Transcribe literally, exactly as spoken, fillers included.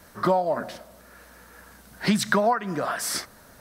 Guard. He's guarding us.